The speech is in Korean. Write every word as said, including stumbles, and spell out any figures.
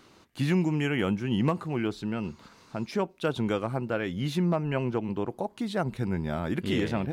기준금리를 연준이 이만큼 올렸으면 한 취업자 증가가 한 달에 이십만 명 정도로 꺾이지 않겠느냐 이렇게 예. 예상을